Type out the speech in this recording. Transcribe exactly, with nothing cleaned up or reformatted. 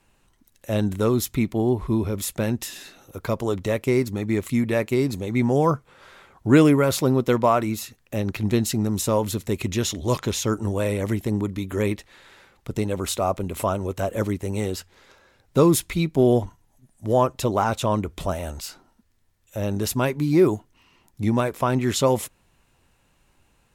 And those people who have spent a couple of decades, maybe a few decades, maybe more, really wrestling with their bodies and convincing themselves if they could just look a certain way, everything would be great, but they never stop and define what that everything is. Those people want to latch on to plans. And this might be you. You might find yourself